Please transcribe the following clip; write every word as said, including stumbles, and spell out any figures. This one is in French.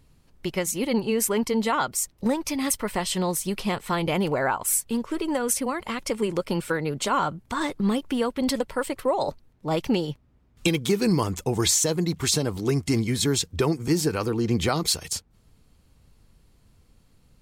Because you didn't use LinkedIn Jobs. LinkedIn has professionals you can't find anywhere else, including those who aren't actively looking for a new job, but might be open to the perfect role, like me. In a given month, over seventy percent of LinkedIn users don't visit other leading job sites.